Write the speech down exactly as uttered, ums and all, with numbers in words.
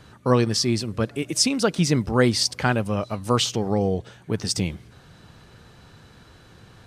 early in the season, but it, it seems like he's embraced kind of a, a versatile role with his team.